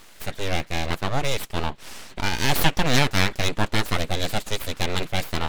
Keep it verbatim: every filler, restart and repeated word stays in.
servire che la favoriscono. Eh, è sottolineata anche l'importanza di quegli esercizi che manifestano